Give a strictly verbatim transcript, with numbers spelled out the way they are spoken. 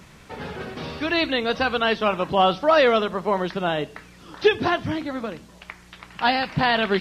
Good evening. Let's have a nice round of applause for all your other performers tonight. Jim, Pat, Frank, everybody. I have Pat every